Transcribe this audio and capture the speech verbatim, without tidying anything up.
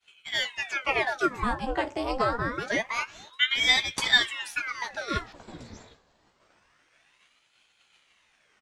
Drawing करते हैं गाँव में।